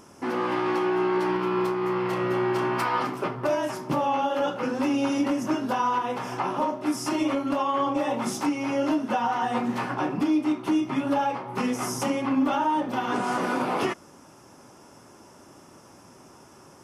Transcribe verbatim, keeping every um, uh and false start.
The best part of the lead is the lie. I hope you sing along and you steal a line. I need to keep you like this in my mind.